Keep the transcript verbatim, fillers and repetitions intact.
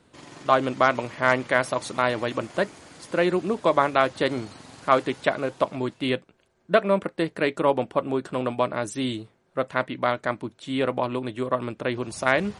đòi mình ban bằng hai ca sọc sài vậy bẩn tích stray rụp nút có ban đào trình hỏi từ trạng nơi tộc mùi tiệt đất nonประเทศไกลโกรบបំផុតមួយក្នុងតំបន់អាស៊ីរដ្ឋាភិបាលកម្ពុជារបស់លោកនាយករដ្ឋមន្ត្រីហ៊ុនសែន